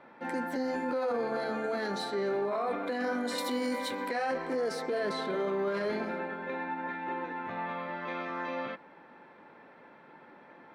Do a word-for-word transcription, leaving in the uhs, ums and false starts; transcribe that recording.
Good thing going when she walked down the street. You got this special way.